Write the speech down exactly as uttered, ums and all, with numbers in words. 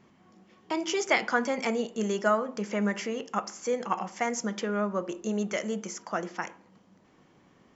Entries that contain any illegal defamatory obscene or offence material will be immediately disqualified